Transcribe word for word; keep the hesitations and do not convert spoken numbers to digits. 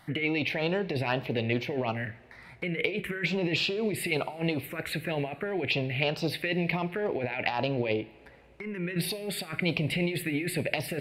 Daily Trainer designed for the neutral runner. In the eighth version of the shoe, we see an all-new Flexifilm upper, which enhances fit and comfort without adding weight. In the midsole, Saucony continues the use of S S